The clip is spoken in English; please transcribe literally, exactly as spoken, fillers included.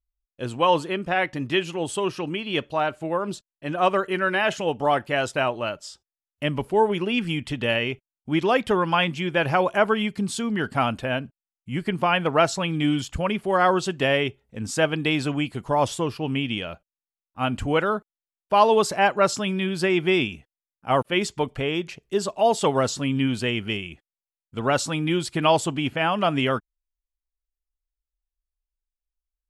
as well as impact in digital social media platforms and other international broadcast outlets. And before we leave you today, we'd like to remind you that however you consume your content, you can find the wrestling news twenty-four hours a day and seven days a week across social media. On Twitter, follow us at Wrestling News A V. Our Facebook page is also Wrestling News A V. The Wrestling News can also be found on the